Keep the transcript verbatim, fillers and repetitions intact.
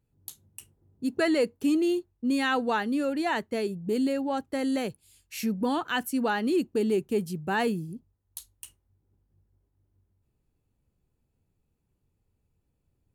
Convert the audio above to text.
Ìpele Kìíní ni a wà ní orí àtẹ ìgbéléwọ́ tẹ́lẹ̀, ṣùgbọ́n a ti wà ní Ìpele Kejì báyìí.